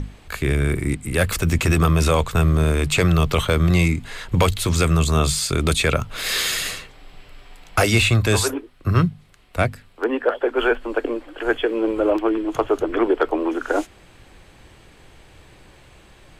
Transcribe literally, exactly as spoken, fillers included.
jak wtedy, kiedy mamy za oknem ciemno, trochę mniej bodźców z zewnątrz do nas dociera. A jesień to jest... To wynik... mhm. Tak? Wynika z tego, że jestem takim trochę ciemnym, melancholijnym facetem. Nie lubię taką muzykę.